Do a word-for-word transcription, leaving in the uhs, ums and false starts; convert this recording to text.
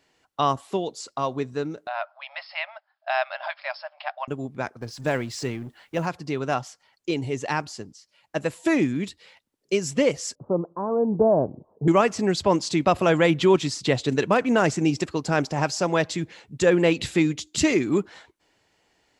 Our thoughts are with them. Uh, we miss him, um, and hopefully our seven cat wonder will be back with us very soon. You'll have to deal with us in his absence. Uh, the food is this from Aaron Burns, who writes in response to Buffalo Ray George's suggestion that it might be nice in these difficult times to have somewhere to donate food to.